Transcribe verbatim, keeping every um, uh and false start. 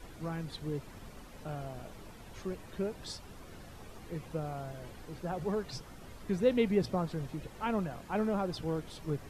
rhymes with uh, Trick Cooks, if uh, if that works, because they may be a sponsor in the future. I don't know. I don't know how this works with